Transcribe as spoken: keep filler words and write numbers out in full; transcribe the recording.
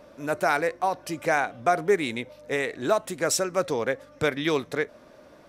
Natale Ottica Barberini e l'Ottica Salvatore per gli oltre